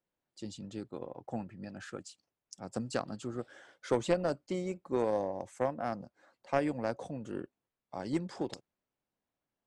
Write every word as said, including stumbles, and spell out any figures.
进行这个控制平面的设计啊。怎么讲呢？就是首先呢，第一个 front end 它用来控制啊 input